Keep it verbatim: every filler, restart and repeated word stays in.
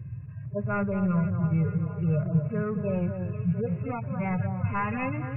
That's all they know to do. A survey, just like that pattern